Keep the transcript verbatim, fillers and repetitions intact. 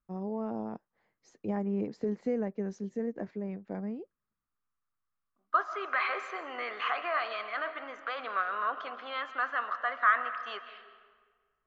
فهو س- يعني سلسلة كده، سلسلة أفلام، فاهماني؟ بصي، بحس ان الحاجة، يعني انا بالنسبة لي م- ممكن في ناس مثلا مختلفة عني كتير.